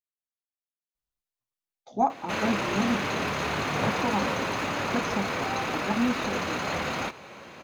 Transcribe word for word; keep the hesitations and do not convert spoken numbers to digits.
trois impasse du Mont-de-Pierre, quatre-vingt-treize, quatre cent trois à Verneuil-sur-Vienne